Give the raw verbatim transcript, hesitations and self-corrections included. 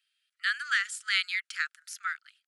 Nonetheless, Lanyard tapped them smartly.